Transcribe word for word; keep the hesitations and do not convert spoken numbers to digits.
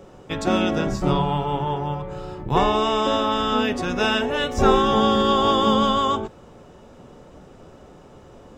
Whiter than snow, whiter than snow.